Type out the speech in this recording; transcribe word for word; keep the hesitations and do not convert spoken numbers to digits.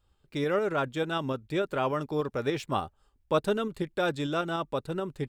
કેરળ રાજ્યના મધ્ય ત્રાવણકોર પ્રદેશમાં પથનમથિટ્ટા જિલ્લાના પથનમથિટ્ટા